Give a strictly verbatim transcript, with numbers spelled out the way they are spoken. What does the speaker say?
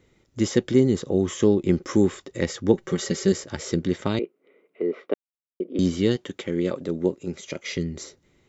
Discipline is also improved as work processes are simplified and staff find it easier to carry out the work instructions